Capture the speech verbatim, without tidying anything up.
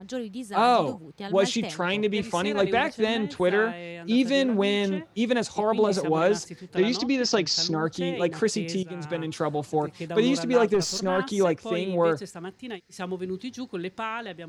Oh, was she trying to be funny? Like back then, Twitter, even when, even as horrible as it was, there used to be this like snarky, like Chrissy Teigen's been in trouble for it, but it used to be like this snarky like thing where